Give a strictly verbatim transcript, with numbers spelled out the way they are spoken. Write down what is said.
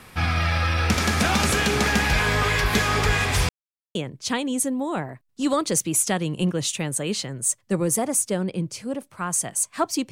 Chinese and more. You won't just be studying English translations. The Rosetta Stone intuitive process helps you